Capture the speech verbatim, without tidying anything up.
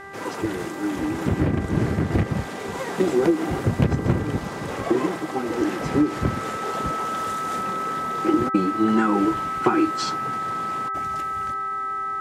His road no fights.